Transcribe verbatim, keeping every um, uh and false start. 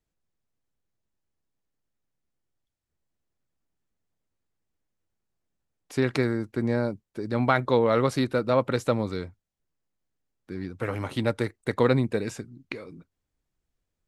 Sí, el que tenía, tenía un banco o algo así, te daba préstamos de, de vida. Pero imagínate, te cobran intereses. ¿Qué onda?